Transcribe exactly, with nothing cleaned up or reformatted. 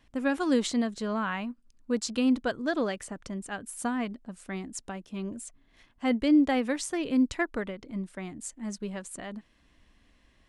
The Revolution of July, which gained but little acceptance outside of France by kings, had been diversely interpreted in France, as we have said.